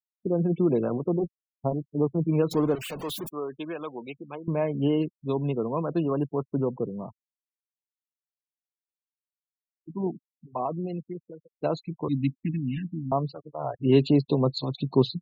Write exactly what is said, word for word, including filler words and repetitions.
Tension क्यों ले रहा है वो तो देख। हर दोस्त ने तीन हजार सोच रखा तो उसकी प्रायोरिटी भी अलग होगी कि भाई मैं ये जॉब नहीं करूंगा, मैं तो ये वाली पोस्ट पे जॉब करूंगा। तो बाद में इनकेस कर सकता है, उसकी कोई दिक्कत नहीं है, तो आराम से अपना ये चीज तो मत सोच की कोशिश